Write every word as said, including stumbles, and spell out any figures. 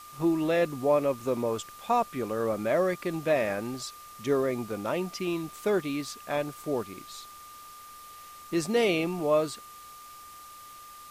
who led one of the most popular American bands during the nineteen thirties and forties. His name was